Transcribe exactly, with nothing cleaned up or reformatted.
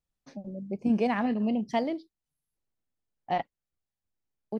البتنجان عملوا منه مخلل؟ آه،